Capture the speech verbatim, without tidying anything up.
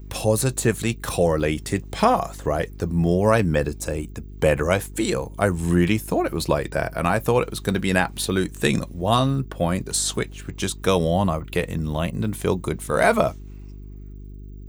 positively correlated path, right? The more I meditate, the better I feel. I really thought it was like that. And I thought it was going to be an absolute thing. At one point, the switch would just go on. I would get enlightened and feel good forever.